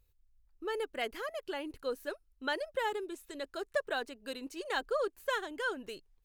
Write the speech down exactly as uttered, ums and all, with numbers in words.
మన ప్రధాన క్లయింట్ కోసం మనం ప్రారంభిస్తున్న కొత్త ప్రాజెక్ట్ గురించి నాకు ఉత్సాహంగా ఉంది.